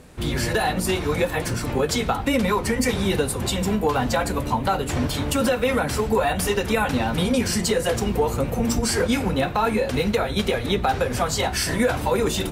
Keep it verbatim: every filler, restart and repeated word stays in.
彼时的 M C 由于还只是国际版，并没有真正意义的走进中国玩家这个庞大的群体。就在微软收购 M C 的第二年，迷你世界在中国横空出世。一五年八月 零点一点一 版本上线，十月好友系统